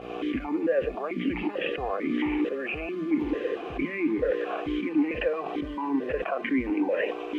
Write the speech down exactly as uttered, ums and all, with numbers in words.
Um, that's a great success story. The regime behavior in NATO, um, this country anyway.